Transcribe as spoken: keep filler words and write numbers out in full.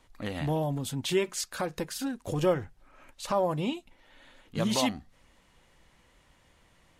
예. 뭐 무슨 지엑스 칼텍스 고졸 사원이 연봉. 이십